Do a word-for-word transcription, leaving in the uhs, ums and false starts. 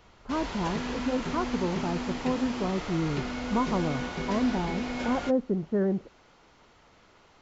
Podcast is made possible by supporters like you. Mahalo and by Atlas Insurance.